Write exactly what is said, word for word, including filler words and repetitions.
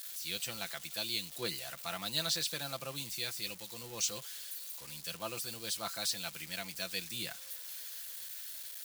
dieciocho en la capital y en Cuéllar. Para mañana se espera en la provincia cielo poco nuboso, con intervalos de nubes bajas en la primera mitad del día.